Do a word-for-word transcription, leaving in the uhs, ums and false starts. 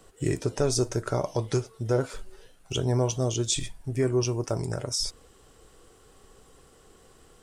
Jej to też zatyka oddech, że nie można żyć wielu żywotami naraz.